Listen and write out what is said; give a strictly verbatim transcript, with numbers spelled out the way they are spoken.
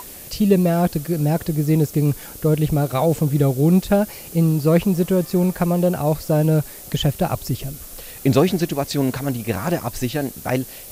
volatile Märkte, Märkte gesehen, es ging deutlich mal rauf und wieder runter. In solchen Situationen kann man dann auch seine Geschäfte absichern. In solchen Situationen kann man die gerade absichern, weil